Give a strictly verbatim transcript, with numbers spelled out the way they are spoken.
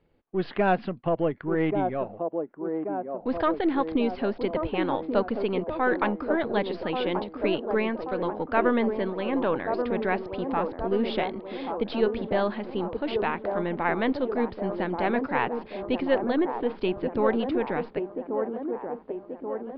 Wisconsin Public Radio. Wisconsin Health News hosted the panel, focusing in part on current legislation to create grants for local governments and landowners to address P FAS pollution. The G O P bill has seen pushback from environmental groups and some Democrats because it limits the state's authority to address the